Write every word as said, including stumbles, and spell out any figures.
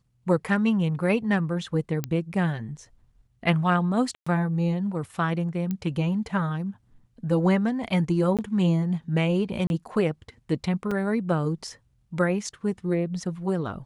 were coming in great numbers with their big guns, and while most of our men were fighting them to gain time, the women and the old men made and equipped the temporary boats braced with ribs of willow.